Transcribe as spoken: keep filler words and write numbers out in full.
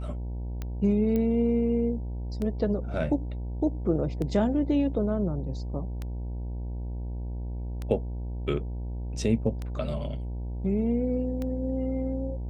な。へえ。それってあの、はい、ポップ、ポップの人、ジャンルで言うと何なんですか？ポップ、J-ポップ かな。へえ。